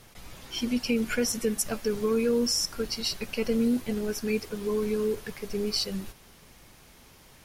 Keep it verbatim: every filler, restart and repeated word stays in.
He became president of the Royal Scottish Academy and was made a Royal Academician.